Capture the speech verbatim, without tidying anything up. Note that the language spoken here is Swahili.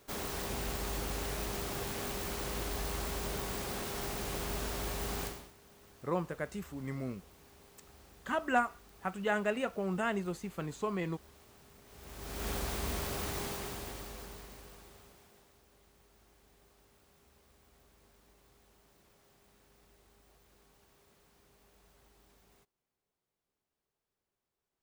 Roho Mtakatifu ni Mungu. Kabla hatujaangalia kwa undani hizo sifa, nisome nu